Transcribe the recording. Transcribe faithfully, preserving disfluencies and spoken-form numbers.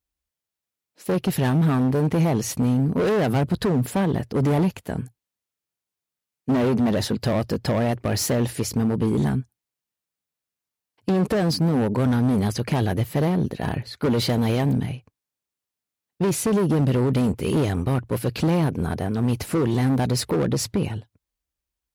Sträcker fram handen till hälsning och övar på tonfallet och dialekten. Nöjd med resultatet tar jag ett par selfies med mobilen. Inte ens någon av mina så kallade föräldrar skulle känna igen mig. Visserligen beror det inte enbart på förklädnaden och mitt fulländade skådespel.